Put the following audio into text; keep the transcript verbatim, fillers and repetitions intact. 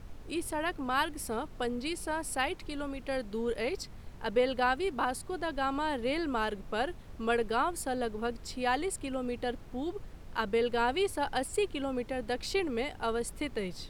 ई सड़क मार्गसँ पणजीसँ साठि किलोमीटर दूर अछि आ बेलगावी वास्को दा गामा रेल मार्ग पर मडगांवसँ लगभग छियालिस किलोमीटर पूब आ बेलगावीसँ अस्सी किलोमीटर दक्षिणमे अवस्थित अछि।